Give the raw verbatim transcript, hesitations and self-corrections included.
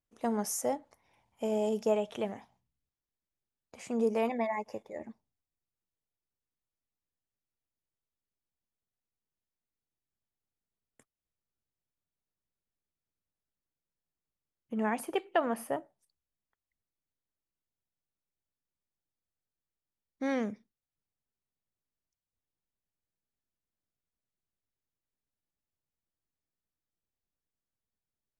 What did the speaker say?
diploması e, gerekli mi? Düşüncelerini merak ediyorum. Üniversite diploması. Hmm,